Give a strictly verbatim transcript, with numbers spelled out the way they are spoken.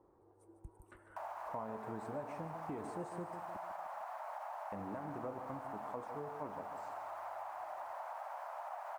Prior to his election, he assisted in land development for cultural projects.